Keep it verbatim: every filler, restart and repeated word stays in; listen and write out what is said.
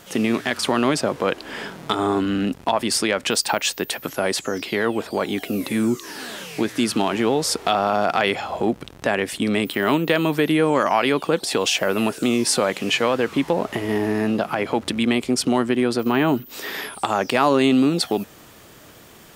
the new X O R noise output. Um, obviously, I've just touched the tip of the iceberg here with what you can do with these modules. Uh, I hope that if you make your own demo video or audio clips, you'll share them with me so I can show other people, and I hope to be making some more videos of my own. Uh, Galilean moons will